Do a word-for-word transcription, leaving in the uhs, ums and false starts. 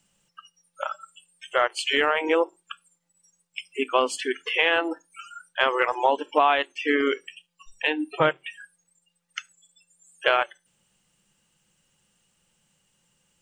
start steer angle equals to ten, and we're going to multiply it to input dot